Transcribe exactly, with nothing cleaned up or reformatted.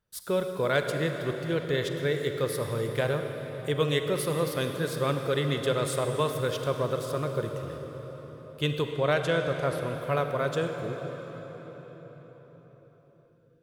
ସ୍କର୍ କରାଚିରେ ତୃତୀୟ ଟେଷ୍ଟରେ ଏକଶହ ଏଗାର ଏବଂ ଏକଶହ ସଇଁତିରିଶ ରନ୍ କରି ନିଜର ସର୍ବଶ୍ରେଷ୍ଠ ପ୍ରଦର୍ଶନ କରିଥିଲେ, କିନ୍ତୁ ପରାଜୟ ତଥା ଶୃଙ୍ଖଳା ପରାଜୟକୁ